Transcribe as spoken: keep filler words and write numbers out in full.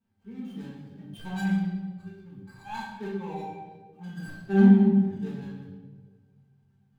and trying to put some practical understanding to this